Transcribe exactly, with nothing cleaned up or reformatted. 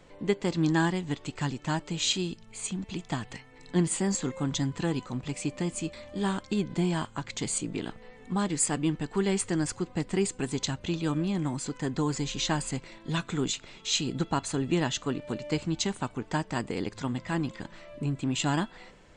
determinare, verticalitate și simplitate, în sensul concentrării complexității la ideea accesibilă. Marius Sabin Peculea este născut pe treisprezece aprilie o mie nouă sute douăzeci și șase la Cluj și, după absolvirea școlii politehnice, Facultatea de Electromecanică din Timișoara,